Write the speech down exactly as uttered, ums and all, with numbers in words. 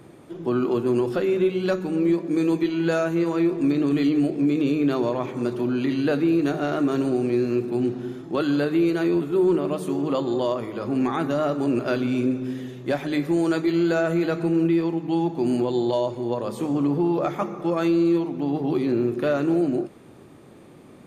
قل أذن خير لكم يؤمن بالله ويؤمن للمؤمنين ورحمة للذين آمنوا منكم والذين يؤذون رسول الله لهم عذاب أليم يحلفون بالله لكم ليرضوكم والله ورسوله أحق أن يرضوه إن كانوا مؤمنين